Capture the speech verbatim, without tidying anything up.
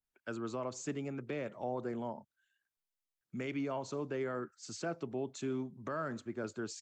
as a result of sitting in the bed all day long. Maybe also they are susceptible to burns because their